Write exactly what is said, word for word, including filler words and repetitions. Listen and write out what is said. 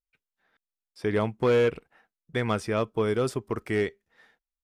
Sería un poder demasiado poderoso porque